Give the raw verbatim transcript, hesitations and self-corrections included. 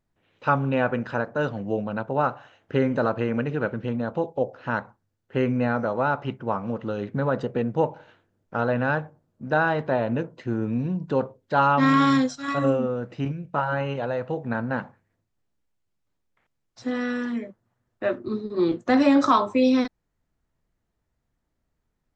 ทำแนวเป็นคาแรคเตอร์ของวงมันนะเพราะว่าเพลงแต่ละเพลงมันนี่คือแบบเป็นเพลงแนวพวกอกหักเพลงแนวแบบว่าผิดหวังหมดเลยไม่ว่าจะเป็นพวกอะไรนะได้แต่นึกถึงจดจใช่ใช่ำเออทิ้งไปอะไรพวกนั้นน่ะใช่แบบอือหือแต่เพลงของฟรีแฮ